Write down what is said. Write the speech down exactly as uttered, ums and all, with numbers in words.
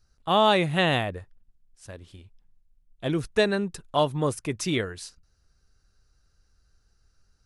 "I had," said he, "a lieutenant of musketeers."